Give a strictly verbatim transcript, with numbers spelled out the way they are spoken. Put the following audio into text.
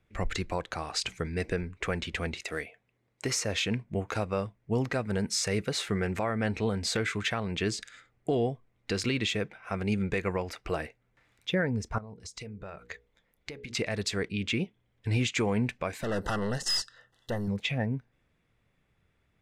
Property podcast from MIPIM twenty twenty-three. This session will cover, will governance save us from environmental and social challenges, or does leadership have an even bigger role to play? Chairing this panel is Tim Burke, Deputy Editor at E G, and he's joined by fellow panellists Daniel Cheng